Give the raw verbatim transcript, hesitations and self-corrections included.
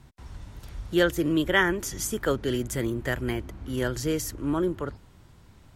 I els immigrants sí que utilitzen Internet i els és molt important.